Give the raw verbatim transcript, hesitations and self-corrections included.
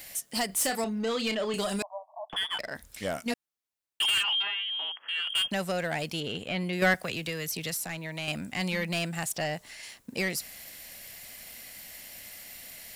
had several million illegal immigrants. Yeah. No, no voter I D. In New York, what you do is you just sign your name, and your name has to... Yours,